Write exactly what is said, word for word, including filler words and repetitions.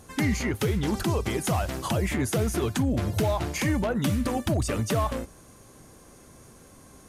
日式肥牛特别赞，韩式三色猪五花，吃完您都不想加。